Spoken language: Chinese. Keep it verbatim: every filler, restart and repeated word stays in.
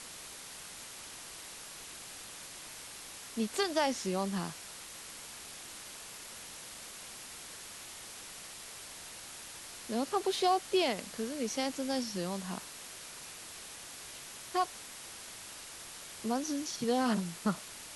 你正在使用它。然后它不需要电，可是你现在正在使用它，它蛮神奇的啊。